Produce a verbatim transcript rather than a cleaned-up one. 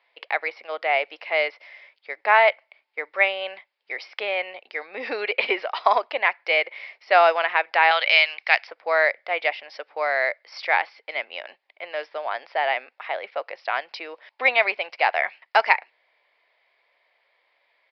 like, every single day, because your gut, your brain, your skin, your mood is all connected. So I want to have dialed in gut support, digestion support, stress, and immune. And those are the ones that I'm highly focused on to bring everything together. Okay.